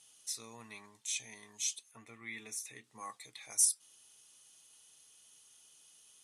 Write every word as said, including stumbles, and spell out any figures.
Zoning changed and the real estate market has